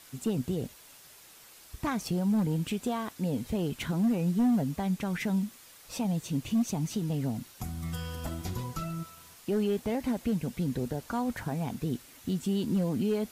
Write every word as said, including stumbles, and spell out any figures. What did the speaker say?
旗舰店。大学睦邻之家免费成人英文班招生，下面请听详细内容。由于德尔塔变种病毒的高传染力以及纽约